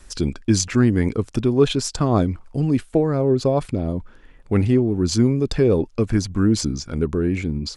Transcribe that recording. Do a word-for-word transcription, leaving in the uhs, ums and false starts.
is dreaming of the delicious time, only four hours off now, when he will resume the tale of his bruises and abrasions.